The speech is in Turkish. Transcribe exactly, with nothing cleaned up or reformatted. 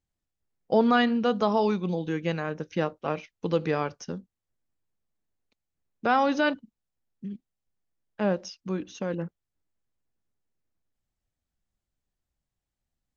Online'da daha uygun oluyor genelde fiyatlar. Bu da bir artı. Ben o yüzden evet bu söyle.